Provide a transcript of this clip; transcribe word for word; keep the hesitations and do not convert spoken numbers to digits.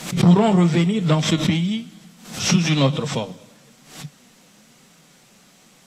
pourront revenir dans ce pays sous une autre forme.